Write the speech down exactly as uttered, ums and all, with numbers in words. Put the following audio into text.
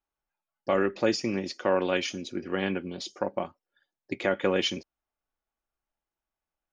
By replacing these correlations with randomness proper, the calculations